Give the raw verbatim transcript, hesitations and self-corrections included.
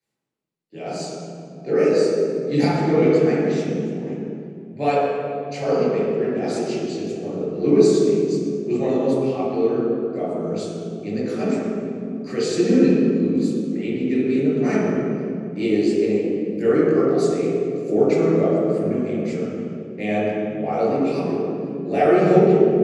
Yes, there is. You'd have to go to a time machine for it. But Charlie Baker in Massachusetts, one of the bluest states, was one of the most popular governors in the country. Chris Sununu, who's maybe going to be in the primary, is in a very purple state, four-term governor from New Hampshire, and wildly popular. Larry Hogan